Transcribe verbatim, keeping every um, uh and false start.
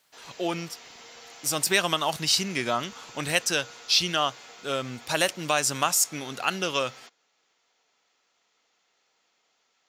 Und sonst wäre man auch nicht hingegangen und hätte China ähm, palettenweise Masken und andere